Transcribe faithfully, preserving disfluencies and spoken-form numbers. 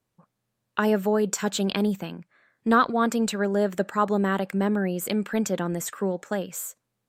I avoid touching anything, not wanting to relive the problematic memories imprinted on this cruel place.